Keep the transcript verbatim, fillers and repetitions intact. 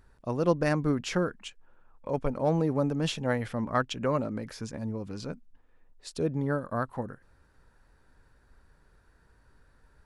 A little bamboo church, open only when the missionary from Archidona makes his annual visit, stood near our quarter.